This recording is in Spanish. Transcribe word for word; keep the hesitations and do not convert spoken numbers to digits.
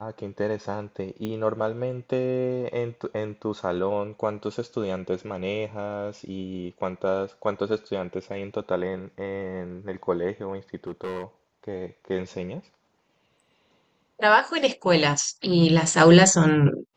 Ah, qué interesante. Y normalmente en tu, en tu salón, ¿cuántos estudiantes manejas y cuántas, cuántos estudiantes hay en total en, en el colegio o instituto que, que enseñas? Trabajo en escuelas y las aulas son